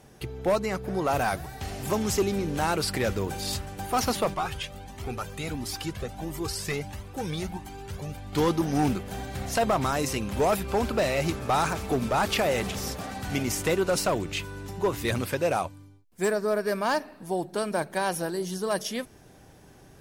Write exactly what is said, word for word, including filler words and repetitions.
que podem acumular água. Vamos eliminar os criadouros. Faça a sua parte. Combater o mosquito é com você, comigo, com todo mundo. Saiba mais em gov ponto br barra combate a Aedes. Ministério da Saúde. Governo Federal. Vereador Ademar, voltando à Casa Legislativa.